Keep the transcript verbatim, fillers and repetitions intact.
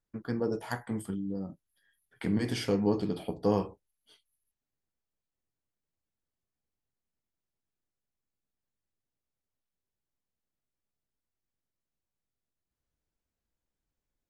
ممكن بقى تتحكم في, ال... في كمية الشربات اللي تحطها.